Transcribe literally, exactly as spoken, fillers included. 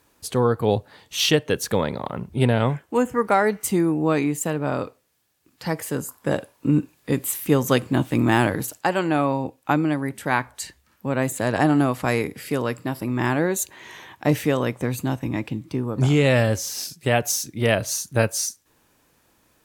historical shit that's going on, you know? With regard to what you said about Texas, that it feels like nothing matters. I don't know. I'm going to retract what I said. I don't know if I feel like nothing matters. I feel like there's nothing I can do about yes, it. Yes, that's, yes, that's,